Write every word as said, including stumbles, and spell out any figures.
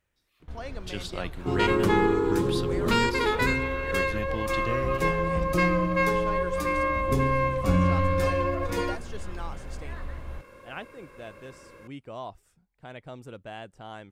Just like random groups of words. For example, today. That's just not sustainable. And I think that this week off kind of comes at a bad time